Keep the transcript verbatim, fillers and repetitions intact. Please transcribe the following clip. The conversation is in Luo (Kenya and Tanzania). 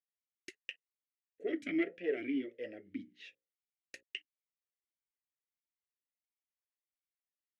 Kota mar piero ariyo en abich.